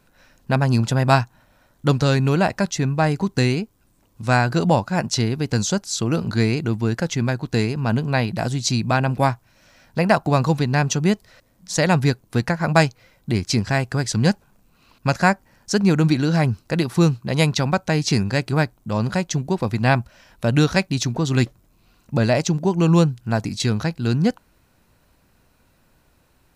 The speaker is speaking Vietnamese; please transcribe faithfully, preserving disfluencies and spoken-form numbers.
năm hai nghìn không trăm hai mươi ba, đồng thời nối lại các chuyến bay quốc tế và gỡ bỏ các hạn chế về tần suất, số lượng ghế đối với các chuyến bay quốc tế mà nước này đã duy trì ba năm qua. Lãnh đạo Cục Hàng không Việt Nam cho biết sẽ làm việc với các hãng bay để triển khai kế hoạch sớm nhất. Mặt khác, rất nhiều đơn vị lữ hành, các địa phương đã nhanh chóng bắt tay triển khai kế hoạch đón khách Trung Quốc vào Việt Nam và đưa khách đi Trung Quốc du lịch. Bởi lẽ Trung Quốc luôn luôn là thị trường khách lớn nhất